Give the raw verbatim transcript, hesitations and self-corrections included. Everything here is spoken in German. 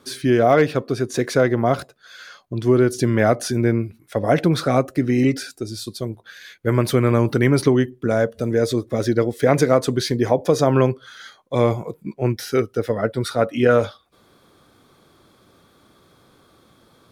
Vier Jahre, ich habe das jetzt sechs Jahre gemacht und wurde jetzt im März in den Verwaltungsrat gewählt. Das ist sozusagen, wenn man so in einer Unternehmenslogik bleibt, dann wäre so quasi der Fernsehrat so ein bisschen die Hauptversammlung äh, und der Verwaltungsrat eher